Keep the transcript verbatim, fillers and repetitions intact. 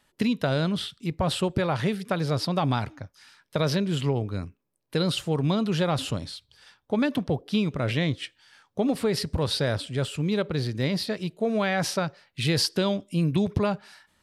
trinta anos e passou pela revitalização da marca, trazendo o slogan Transformando Gerações. Comenta um pouquinho para a gente como foi esse processo de assumir a presidência e como é essa gestão em dupla